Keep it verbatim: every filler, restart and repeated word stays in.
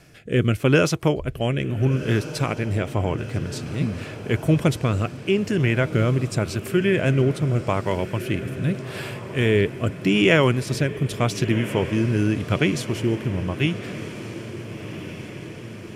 Man forlader sig på, at dronningen hun øh, tager den her forholdet, kan man sige. Ikke? Mm. Kronprinsparet har intet med det at gøre, men de tager det selvfølgelig ad notam og bakker op om chefen. Ikke? Øh, og det er jo en interessant kontrast til det, vi får at vide nede i Paris hos Joachim og Marie.